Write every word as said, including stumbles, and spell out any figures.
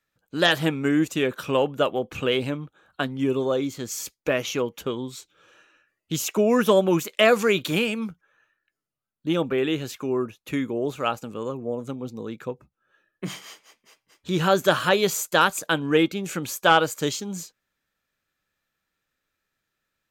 let him move to a club that will play him and utilise his special tools. He scores almost every game. Leon Bailey has scored two goals for Aston Villa. One of them was in the League Cup. He has the highest stats and ratings from statisticians.